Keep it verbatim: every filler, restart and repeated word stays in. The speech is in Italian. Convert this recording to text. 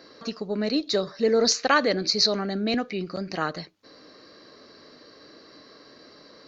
drammatico pomeriggio le loro strade non si sono nemmeno più incontrate.